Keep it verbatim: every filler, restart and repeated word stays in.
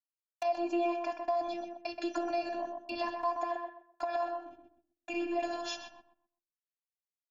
El castaño, el pico negro y la pata color gris verdoso.